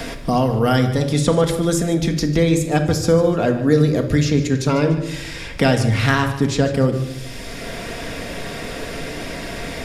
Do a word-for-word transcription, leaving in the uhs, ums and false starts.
All right. Thank you so much for listening to today's episode. I really appreciate your time. Guys, you have to check out